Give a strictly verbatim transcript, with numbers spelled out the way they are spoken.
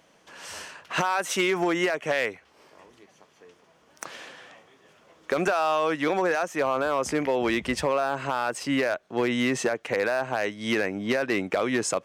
下次會議日期九月十四。咁就如果冇其他事項呢，我宣佈會議結束啦。下次日會議日期呢係二零二一年九月十